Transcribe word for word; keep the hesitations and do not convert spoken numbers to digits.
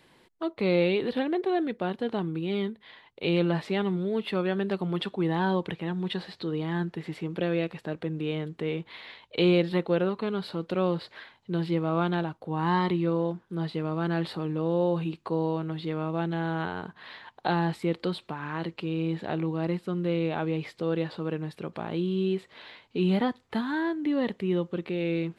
Ok, realmente de mi parte también eh, lo hacían mucho, obviamente con mucho cuidado, porque eran muchos estudiantes y siempre había que estar pendiente. Eh, recuerdo que nosotros nos llevaban al acuario, nos llevaban al zoológico, nos llevaban a, a ciertos parques, a lugares donde había historias sobre nuestro país y era tan divertido porque